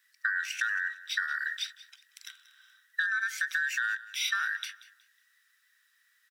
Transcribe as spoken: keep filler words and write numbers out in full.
Charge. Charge.